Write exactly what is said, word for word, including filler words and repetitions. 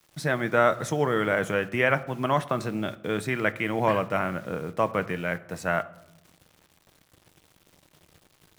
asia, mitä suuri yleisö ei tiedä, mutta mä nostan sen silläkin uhalla tähän tapetille, että sä